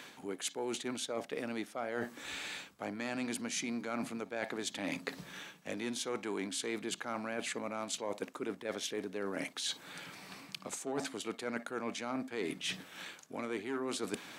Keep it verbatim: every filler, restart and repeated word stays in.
who exposed himself to enemy fire by manning his machine gun from the back of his tank, and in so doing saved his comrades from an onslaught that could have devastated their ranks. A fourth was Lieutenant Colonel John Page, one of the heroes of the